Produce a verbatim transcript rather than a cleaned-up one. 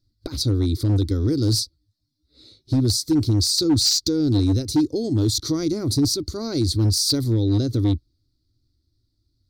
battery from the guerrillas. He was thinking so sternly that he almost cried out in surprise when several leathery